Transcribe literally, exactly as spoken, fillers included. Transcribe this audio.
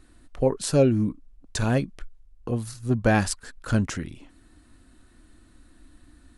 Port Salut, type of the Basque Country.